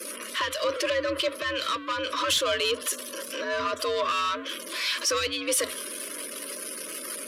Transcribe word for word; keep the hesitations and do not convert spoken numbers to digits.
Hát ott tulajdonképpen abban hasonlítható a... Szóval, hogy így vissza...